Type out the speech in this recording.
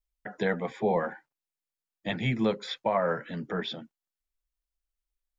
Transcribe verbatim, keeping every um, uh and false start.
there before, and he looks spar in person.